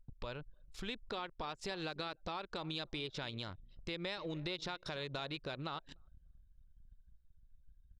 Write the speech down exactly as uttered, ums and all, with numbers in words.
पर फ्लिपकार्ट पासेआ लगातार कमियां पेश आइयां ते में उं'दे शा खरीदारी करना